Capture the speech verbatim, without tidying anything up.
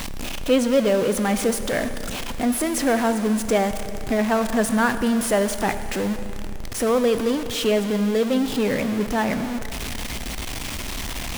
His widow is my sister, and since her husband's death, her health has not been satisfactory. So lately, she has been living here in retirement.